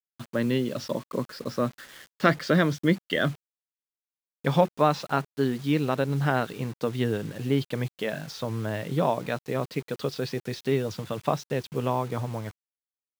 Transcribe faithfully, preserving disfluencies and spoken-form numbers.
med nya saker också. Så tack så hemskt mycket. Jag hoppas att du gillade den här intervjun lika mycket som jag. Att jag tycker, trots att jag sitter i styrelsen för ett fastighetsbolag, jag har många